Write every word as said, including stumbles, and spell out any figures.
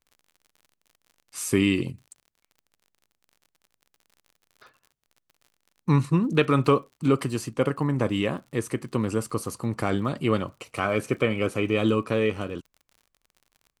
Sí. Ujú. De pronto, lo que yo sí te recomendaría es que te tomes las cosas con calma y bueno, que cada vez que te venga esa idea loca de dejar el